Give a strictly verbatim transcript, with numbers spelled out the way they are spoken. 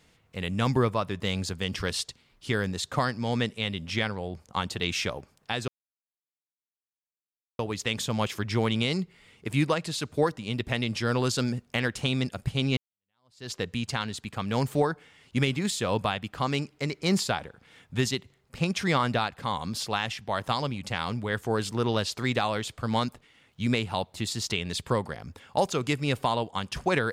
and a number of other things of interest here in this current moment and in general on today's show. As always, thanks so much for joining in. If you'd like to support the independent journalism, entertainment, opinion, analysis that B-Town has become known for, you may do so by becoming an insider. Visit patreon.com slash Bartholomew Town, where for as little as three dollars per month, you may help to sustain this program. Also, give me a follow on Twitter